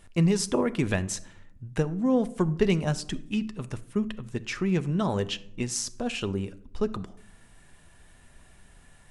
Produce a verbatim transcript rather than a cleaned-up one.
In historic events, the rule forbidding us to eat of the fruit of the tree of knowledge is specially applicable.